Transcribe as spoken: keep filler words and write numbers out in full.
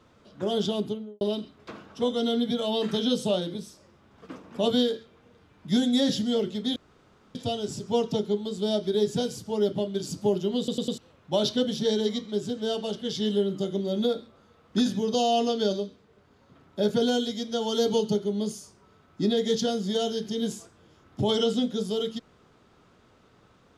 branş antrenörü olan çok önemli bir avantaja sahibiz. Tabii gün geçmiyor ki bir tane spor takımımız veya bireysel spor yapan bir sporcumuz başka bir şehre gitmesin veya başka şehirlerin takımlarını biz burada ağırlamayalım. Efeler Ligi'nde voleybol takımımız, yine geçen ziyaret ettiğiniz Poyraz'ın kızları ki